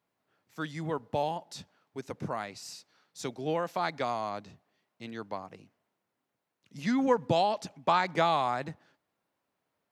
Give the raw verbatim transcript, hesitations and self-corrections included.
For you were bought with a price, so glorify God in your body. You were bought by God